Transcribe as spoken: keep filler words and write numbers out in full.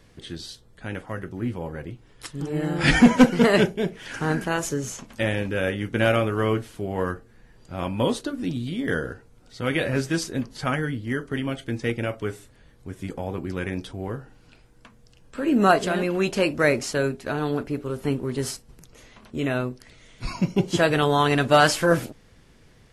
which is kind of hard to believe already. Yeah. Time passes. And uh, you've been out on the road for uh, most of the year. So I guess, has this entire year pretty much been taken up with, with the All That We Let In tour? Pretty much. Yeah. I mean, we take breaks, so I don't want people to think we're just, you know, chugging along in a bus for